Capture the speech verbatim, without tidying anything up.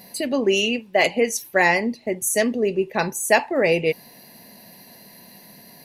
to believe that his friend had simply become separated.